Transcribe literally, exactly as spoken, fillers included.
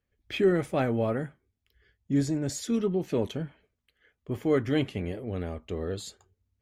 Purify water using a suitable filter before drinking it when outdoors.